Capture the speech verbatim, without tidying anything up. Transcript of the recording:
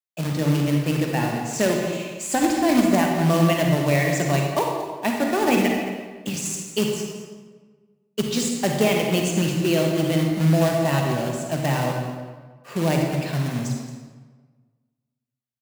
and don't even think about it. So sometimes that moment of awareness of like, oh, I forgot I know, is it's it just, again, it makes me feel even more fabulous about who I've become in this